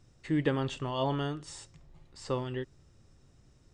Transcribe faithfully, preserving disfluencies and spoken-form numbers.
two-dimensional elements. So under